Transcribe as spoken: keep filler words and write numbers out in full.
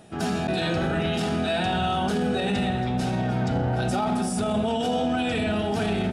Every now and then I talk to some old